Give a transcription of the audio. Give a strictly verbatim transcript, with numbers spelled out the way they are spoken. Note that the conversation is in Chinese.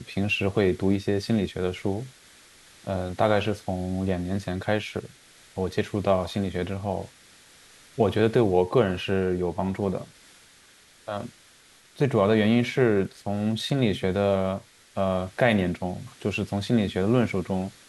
平时会读一些心理学的书，呃，大概是从两年前开始，我接触到心理学之后，我觉得对我个人是有帮助的。嗯，最主要的原因是从心理学的呃概念中，就是从心理学的论述中，